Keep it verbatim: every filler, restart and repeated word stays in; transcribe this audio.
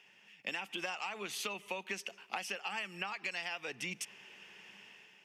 And after that, I was so focused, I said, I am not going to have a detailed